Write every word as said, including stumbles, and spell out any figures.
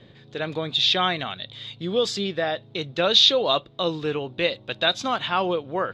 that I'm going to shine on it. You will see that it does show up a little bit, but that's not how it works.